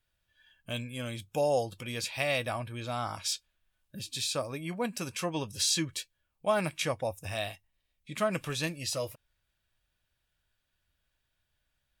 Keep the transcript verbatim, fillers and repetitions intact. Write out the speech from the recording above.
And, you know, he's bald, but he has hair down to his arse. It's just sort of like, you went to the trouble of the suit. Why not chop off the hair? If you're trying to present yourself...